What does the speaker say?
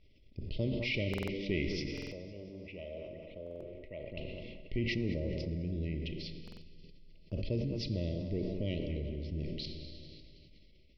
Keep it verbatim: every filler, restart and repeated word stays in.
The Plumber Shadow Face, patron of art in the Middle Ages. A pleasant smile broke quietly over his lips.